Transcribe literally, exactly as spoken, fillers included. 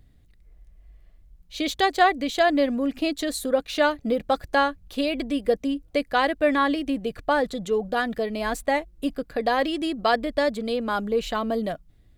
शिश्टाचार दिशा निर्मुल्खें च सुरक्षा, निरपक्खता, खेढ दी गति ते कार्यप्रणाली दी दिक्खभाल च जोगदान करने आस्तै इक खढारी दी बाध्यता जनेह् मामले शामल न।